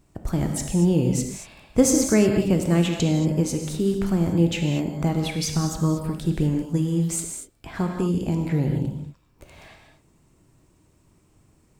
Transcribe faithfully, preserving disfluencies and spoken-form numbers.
plants can use. This is great because nitrogen is a key plant nutrient that is responsible for keeping leaves healthy and green.